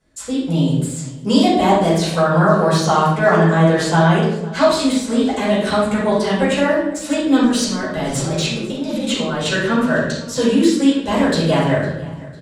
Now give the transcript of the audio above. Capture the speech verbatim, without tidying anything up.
Sleep needs. Need a bed that's firmer or softer on either side? Helps you sleep at a comfortable temperature? Sleep Number smart beds let you individualize your comfort, so you sleep better together.